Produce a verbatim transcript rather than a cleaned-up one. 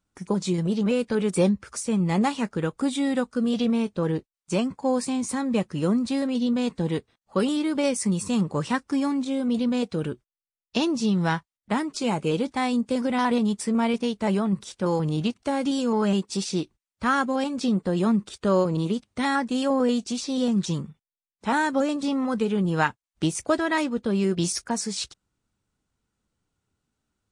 ごじゅうミリメートル 全幅線 ななひゃくろくじゅうろくミリメートル、全高線 さんびゃくよんじゅうミリメートル、ホイールベース にせんごひゃくよんじゅうミリメートル。エンジンは、ランチやデルタインテグラーレに積まれていたよん気筒にリッター ディーオーエイチシー、ターボエンジンとよん気筒にリッター ディーオーエイチシー エンジン。ターボエンジンモデルには、ビスコドライブというビスカス式。